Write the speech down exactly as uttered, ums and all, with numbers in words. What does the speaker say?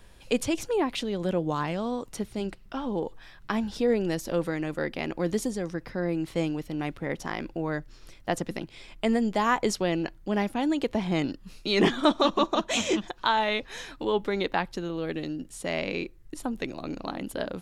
It takes me actually a little while to think, oh, I'm hearing this over and over again, or this is a recurring thing within my prayer time, or that type of thing. And then that is when, when I finally get the hint, you know, I will bring it back to the Lord and say something along the lines of,